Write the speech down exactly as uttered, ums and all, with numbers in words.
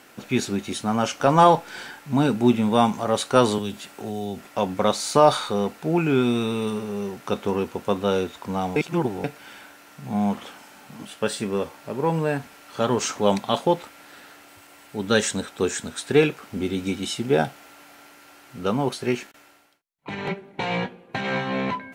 Подписывайтесь на наш канал. Мы будем вам рассказывать об образцах пуль, которые попадают к нам. Вот. Спасибо огромное. Хороших вам охот. Удачных точных стрельб. Берегите себя. До новых встреч.